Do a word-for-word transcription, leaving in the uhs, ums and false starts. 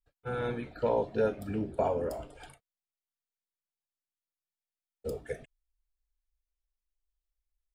and we call that blue power up. Okay.